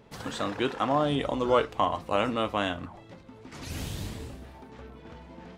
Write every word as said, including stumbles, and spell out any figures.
which sounds good. Am I on the right path? I don't know if I am.